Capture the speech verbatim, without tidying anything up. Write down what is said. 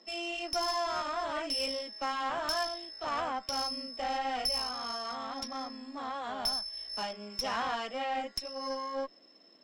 വായിൽ പാൽ പാപം തരാമമ്മ പഞ്ചാര ചോ